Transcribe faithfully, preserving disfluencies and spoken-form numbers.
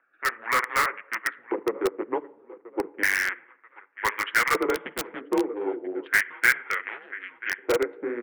regularla y creo que es importante hacerlo porque cuando se habla de la ética es cierto o, o se intenta, ¿no?, inyectar este